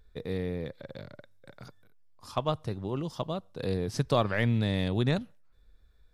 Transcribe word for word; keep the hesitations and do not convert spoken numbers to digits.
خبط هيك بيقولوا خبط ستة وأربعين وينر